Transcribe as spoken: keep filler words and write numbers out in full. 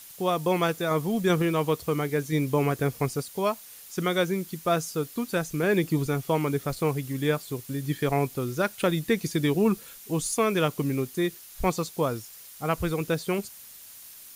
Quoi, bon matin à vous, bienvenue dans votre magazine Bon Matin Francescois. Ce magazine qui passe toute la semaine et qui vous informe de façon régulière sur les différentes actualités qui se déroulent au sein de la communauté francescoise. À la présentation,